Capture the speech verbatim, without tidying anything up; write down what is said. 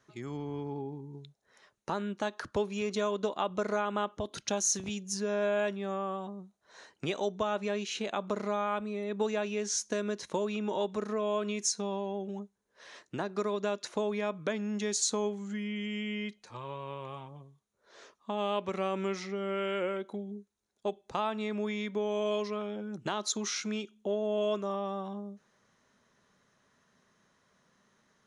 Ju. Pan tak powiedział do Abrama podczas widzenia. Nie obawiaj się, Abramie, bo ja jestem twoim obrońcą. Nagroda twoja będzie sowita. Abram rzekł: o Panie mój Boże, na cóż mi ona?